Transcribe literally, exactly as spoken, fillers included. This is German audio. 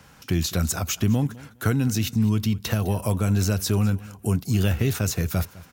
Stillstandsabstimmung können sich nur die Terrororganisationen und ihre Helfershelfer